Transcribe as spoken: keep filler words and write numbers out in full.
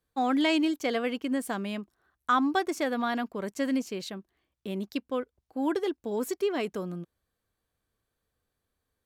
ഓൺലൈനിൽ ചെലവഴിക്കുന്ന സമയം അമ്പത് ശതമാനം കുറച്ചതിന് ശേഷം എനിക്ക് ഇപ്പോൾ കൂടുതൽ പോസിറ്റീവ് ആയി തോന്നുന്നു.